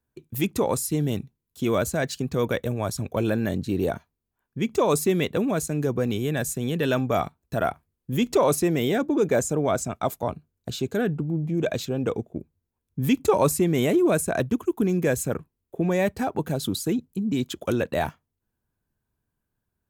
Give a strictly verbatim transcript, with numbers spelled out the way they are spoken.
Victor Osimhen ke wasa a cikin tawagar 'yan wasan ƙwallon Najeriya. Victor Osimhen ɗan wasan gaba ne yana sanye da lamba tara. Victor Osimhen ya buga gasar wasan AFCON a shekarar dubu biyu da ashirin da uku. Victor Osimhen ya yi wasa a duk rukunin gasar kuma ya taɓuka sosai inda ya ci ƙwallo ɗaya.